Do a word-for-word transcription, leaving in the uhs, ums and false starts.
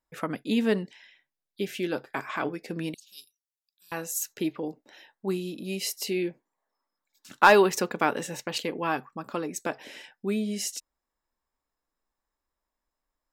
from it. Even if you look at how we communicate as people, we used to, I always talk about this, especially at work with my colleagues, but we used to